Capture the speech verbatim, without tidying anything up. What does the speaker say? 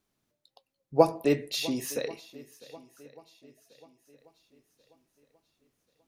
What did she say?